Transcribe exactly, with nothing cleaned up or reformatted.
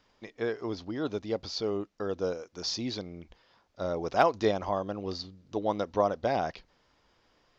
it was weird that the episode or the the season uh, without Dan Harmon was the one that brought it back.